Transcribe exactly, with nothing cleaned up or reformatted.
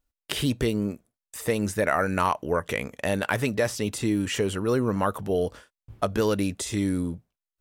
keeping things that are not working. And I think Destiny two shows a really remarkable ability to